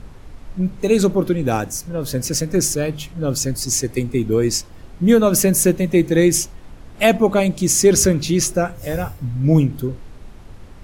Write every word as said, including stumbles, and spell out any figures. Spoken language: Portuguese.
em três oportunidades, mil novecentos e sessenta e sete, mil novecentos e setenta e dois, mil novecentos e setenta e três, época em que ser santista era muito